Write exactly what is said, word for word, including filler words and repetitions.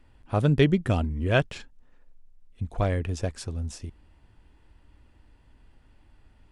"Haven't they begun yet?" inquired His Excellency.